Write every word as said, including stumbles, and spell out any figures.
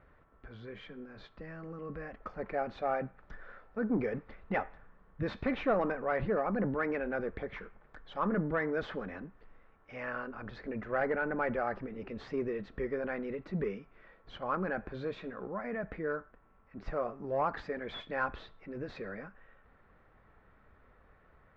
Position this down a little bit, click outside. Looking good. Now, this picture element right here, I'm going to bring in another picture. So I'm going to bring this one in, and I'm just going to drag it onto my document. You can see that it's bigger than I need it to be. So I'm going to position it right up here until it locks in or snaps into this area.